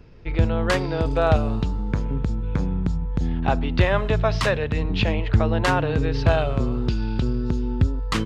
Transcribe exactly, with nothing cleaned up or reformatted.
You're gonna ring the bell. I'd be damned if I said I didn't change, crawling out of this hell.